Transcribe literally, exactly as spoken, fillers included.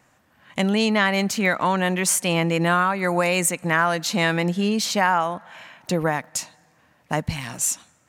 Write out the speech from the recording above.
And lean not into your own understanding. In all your ways acknowledge him, and he shall direct thy paths.